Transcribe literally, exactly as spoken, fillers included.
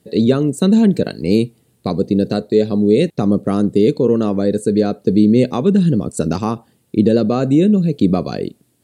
යං සඳහන් කරන්නේ පවතින තත්ත්වය හමුවේ තම ප්‍රාන්තයේ කොරෝනා වෛරස ව්‍යාප්ත වීමේ අවධානමක් සඳහා ඉඩ ලබා දිය නොහැකි බවයි.